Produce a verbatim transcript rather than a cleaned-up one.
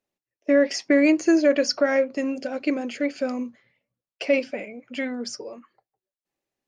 Their experiences are described in the documentary film "Kaifeng, Jerusalem".